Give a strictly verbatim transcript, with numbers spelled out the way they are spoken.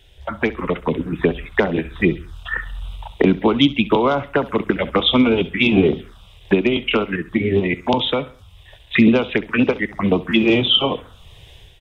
antes con las políticas fiscales. Es decir, el político gasta porque la persona le pide derechos, le pide cosas, sin darse cuenta que cuando pide eso